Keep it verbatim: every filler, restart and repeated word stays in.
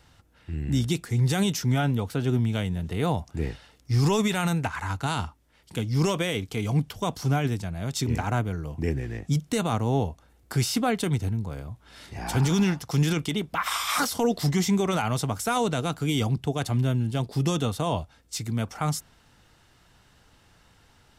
음. 근데 이게 굉장히 중요한 역사적 의미가 있는데요. 네. 유럽이라는 나라가 그러니까 유럽에 이렇게 영토가 분할되잖아요. 지금 네. 나라별로. 네네네. 이때 바로 그 시발점이 되는 거예요. 야. 전지군 군주들끼리 막 서로 국교신고로 나눠서 막 싸우다가 그게 영토가 점점 점점 굳어져서 지금의 프랑스